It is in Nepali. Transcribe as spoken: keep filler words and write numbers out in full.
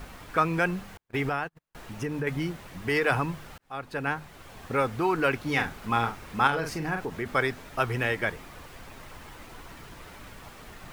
कंगन, रिवाज, जिन्दगी, बेरहम, अर्चना र दो लडकियाँमा माला सिन्हाको विपरीत अभिनय गरे।